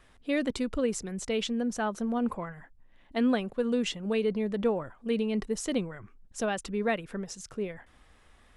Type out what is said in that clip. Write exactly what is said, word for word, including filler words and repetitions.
Here the two policemen stationed themselves in one corner, and Link with Lucian waited near the door leading into the sitting room, so as to be ready for Missus Clear.